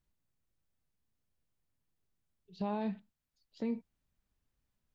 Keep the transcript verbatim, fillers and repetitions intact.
Total. Klingt